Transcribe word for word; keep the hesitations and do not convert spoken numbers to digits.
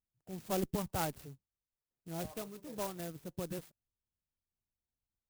console portátil. Eu acho que é muito bom, né? Você poder